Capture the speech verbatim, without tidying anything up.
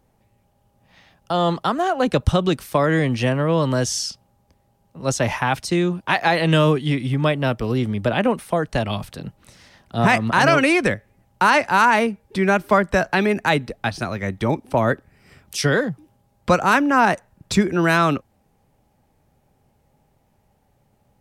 Um, I'm not like a public farter in general unless unless I have to. I, I know you, you might not believe me, but I don't fart that often. Um, I, I, I don't either. I I do not fart that. I mean, I, it's not like I don't fart. Sure. But I'm not tooting around